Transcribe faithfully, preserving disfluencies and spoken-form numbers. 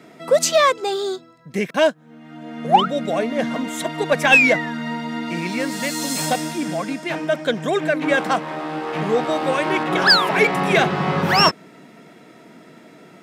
कुछ याद नहीं। देखा, रोबो बॉय ने हम सबको बचा लिया। एलियंस ने तुम सबकी बॉडी पे अपना कंट्रोल कर लिया था। रोबो बॉय ने क्या फाइट किया।